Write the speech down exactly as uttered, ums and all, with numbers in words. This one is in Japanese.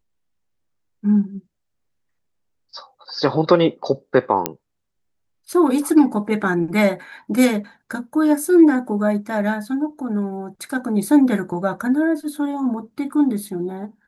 うん。そうですね、本当にコッペパン。そう、いつもコッペパンで、で、学校休んだ子がいたら、その子の近くに住んでる子が必ずそれを持っていくんですよね。